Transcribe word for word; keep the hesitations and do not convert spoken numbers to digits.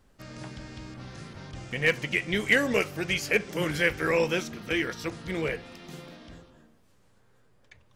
Gonna have to get new earmuffs for these headphones after all this, because they are soaking wet.